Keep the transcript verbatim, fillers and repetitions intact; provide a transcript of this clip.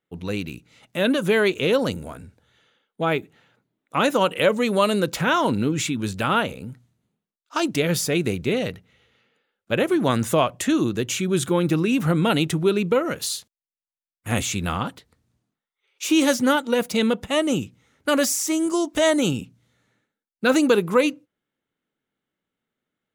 old lady, and a very ailing one. Why, I thought everyone in the town knew she was dying. I dare say they did. But everyone thought, too, that she was going to leave her money to Willie Burris. Has she not? She has not left him a penny, not a single penny. Nothing but a great